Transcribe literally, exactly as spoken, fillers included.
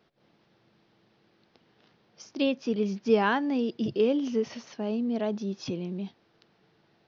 Встретились Дианы и Эльзы со своими родителями.